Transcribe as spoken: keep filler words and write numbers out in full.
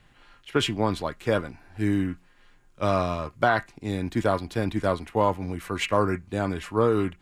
especially ones like Kevin, who uh, back in two thousand ten, two thousand twelve, when we first started down this road,